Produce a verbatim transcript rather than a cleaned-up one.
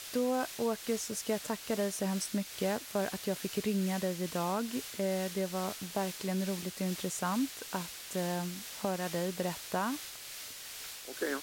Då, Åke, så ska jag tacka dig så hemskt mycket för att jag fick ringa dig idag. Eh, det var verkligen roligt och intressant att eh, höra dig berätta. Okej. Okay.